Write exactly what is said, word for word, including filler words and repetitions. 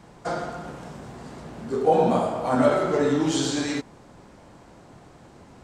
The Ummah, I know everybody uses it